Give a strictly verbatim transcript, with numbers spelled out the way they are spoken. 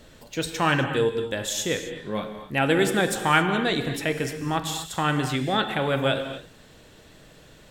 just trying to build the best ship. Right. Now, there is no time limit. You can take as much time as you want. However,